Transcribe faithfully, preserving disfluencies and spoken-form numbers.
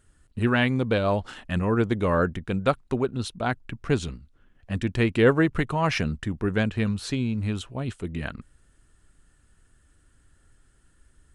He rang the bell and ordered the guard to conduct the witness back to prison and to take every precaution to prevent him seeing his wife again.